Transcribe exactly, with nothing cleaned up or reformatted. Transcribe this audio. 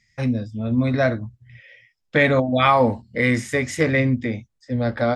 páginas, no es muy largo. Pero wow, es excelente. Se me acaba